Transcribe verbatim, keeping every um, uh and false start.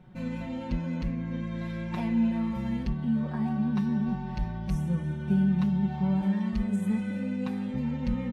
Em nói yêu anh rồi tình qua rất nhanh.